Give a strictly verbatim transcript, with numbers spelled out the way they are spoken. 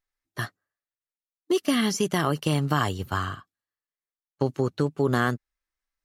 Mikähän sitä oikein vaivaa? Pupu tupunaan